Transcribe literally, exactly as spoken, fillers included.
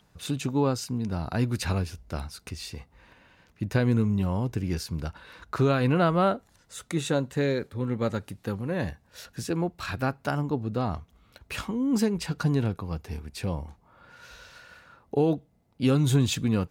술 주고 왔습니다. 아이고 잘하셨다 숙희 씨. 비타민 음료 드리겠습니다. 그 아이는 아마 숙희 씨한테 돈을 받았기 때문에 글쎄 뭐 받았다는 것보다 평생 착한 일 할 것 같아요. 그렇죠? 옥연순 씨군요.